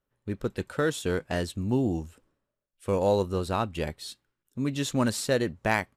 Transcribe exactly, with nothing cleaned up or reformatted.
we put the cursor as move for all of those objects. And we just want to set it back